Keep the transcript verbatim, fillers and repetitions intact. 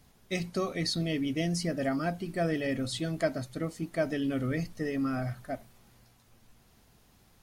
Esto es una evidencia dramática de la erosión catastrófica del noroeste de Madagascar.